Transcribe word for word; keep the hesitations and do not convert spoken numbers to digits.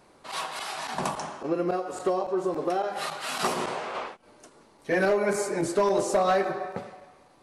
I'm going to mount the stoppers on the back. Okay, now we're going to install the side